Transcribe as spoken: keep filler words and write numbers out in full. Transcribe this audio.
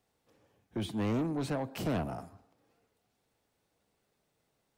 whose name was Elkanah.